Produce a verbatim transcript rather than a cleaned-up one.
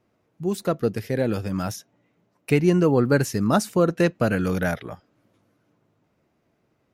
busca proteger a los demás, queriendo volverse más fuerte para lograrlo.